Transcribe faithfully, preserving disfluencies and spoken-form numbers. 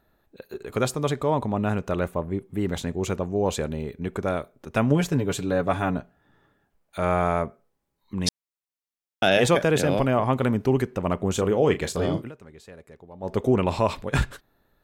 kun tästä on tosi kauan, kun mä oon nähnyt tämän leffan viimeksi niin useita vuosia, niin nyt kun tämä, tämä muisti niin silleen vähän ää, niin esoteerisempana ja hankalimmin tulkittavana kuin se oli oikeastaan. Oli yllättävänkin selkeä, kun vaan mä aloin kuunnella hahmoja.